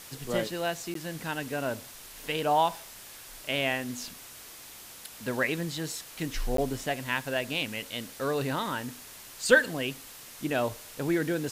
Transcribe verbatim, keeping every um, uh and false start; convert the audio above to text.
potentially right. last season kind of going to fade off. And the Ravens just controlled the second half of that game. And, and early on, certainly, you know, if we were doing this